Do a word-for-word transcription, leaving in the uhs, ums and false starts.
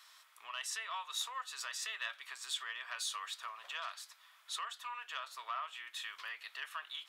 When I say all the sources, I say that because this radio has source tone adjust. Source tone adjust allows you to make a different E